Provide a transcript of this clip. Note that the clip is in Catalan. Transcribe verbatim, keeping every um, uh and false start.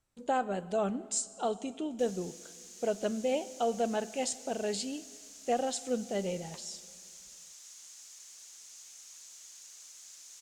Portava, doncs, el títol de duc, però també el de marquès per regir terres frontereres.